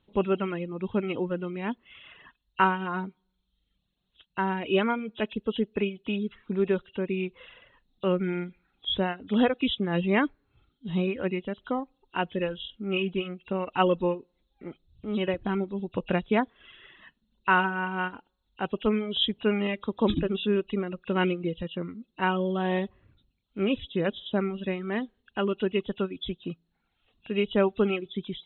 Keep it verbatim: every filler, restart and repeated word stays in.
podvedome jednoducho neuvedomia. A, a ja mám taký pocit pri tých ľuďoch, ktorí um, sa dlhé roky snažia, hej, o dieťatko a teraz nejde im to, alebo nedaj Pánu Bohu potratia a, a potom si to nejako kompenzujú tým adoptovaným dieťaťom. Ale nechciac, samozrejme, ale to dieťa to vycíti. To dieťa úplne vycíti